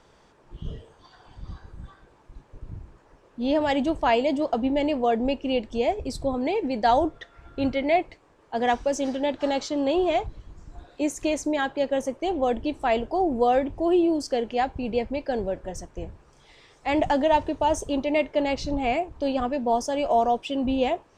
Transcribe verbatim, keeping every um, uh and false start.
ये हमारी जो फाइल है जो अभी मैंने वर्ड में क्रिएट किया है, इसको हमने विदाउट इंटरनेट, अगर आपके पास इंटरनेट कनेक्शन नहीं है, इस केस में आप क्या कर सकते हैं, वर्ड की फ़ाइल को वर्ड को ही यूज़ करके आप पीडीएफ में कन्वर्ट कर सकते हैं। एंड अगर आपके पास इंटरनेट कनेक्शन है तो यहाँ पे बहुत सारे और ऑप्शन भी है।